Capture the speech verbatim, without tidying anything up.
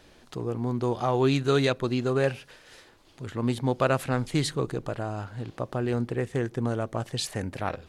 Todo el mundo ha oído y ha podido ver, pues lo mismo para Francisco que para el Papa León trece, el tema de la paz es central.